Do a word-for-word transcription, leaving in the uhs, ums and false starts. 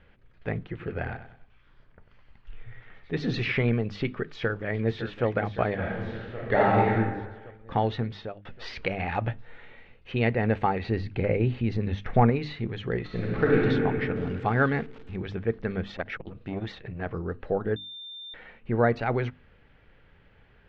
Thank you for that. This is a shame and secret survey, and this is filled out by a guy who calls himself Scab. He identifies as gay. He's in his twenties. He was raised in a pretty dysfunctional environment. He was the victim of sexual abuse and never reported. He writes, I was